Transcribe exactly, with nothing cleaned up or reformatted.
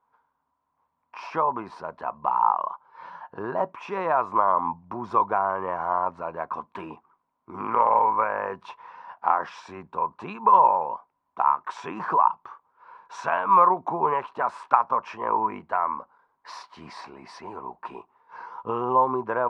Čo by sa ťa bál? Lepšie ja znám buzogáne hádzať ako ty. No veď, až si to ty bol, tak si chlap. Sem ruku, nech ťa statočne uvítam. Stisli si ruky. Lomy drevo